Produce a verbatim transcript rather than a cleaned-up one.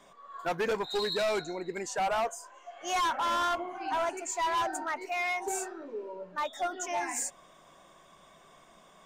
Now, Vito, before we go, do you want to give any shout-outs? Yeah, um, I like to shout out to my parents, my coaches,